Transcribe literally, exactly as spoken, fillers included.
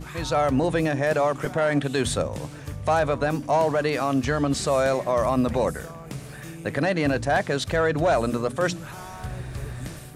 are moving ahead or preparing to do so, five of them already on German soil or on the border. The Canadian attack has carried well into the first